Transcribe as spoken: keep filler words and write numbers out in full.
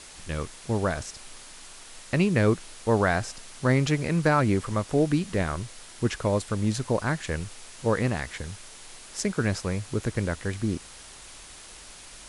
note, or rest. Any note or rest ranging in value from a full beat down, which calls for musical action or inaction, synchronously with the conductor's beat.